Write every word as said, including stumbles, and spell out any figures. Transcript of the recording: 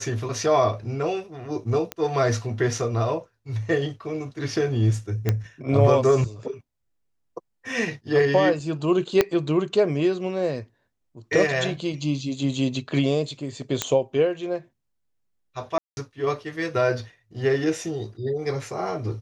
assim, falou assim, ó, não, não tô mais com personal nem com nutricionista. Abandonou. Nossa. E aí, Rapaz, e o duro que, e o duro que é mesmo, né? O tanto de, é, que- de, de, de, de de cliente que esse pessoal perde, né? rapaz, o pior que é verdade. E aí, assim, e é engraçado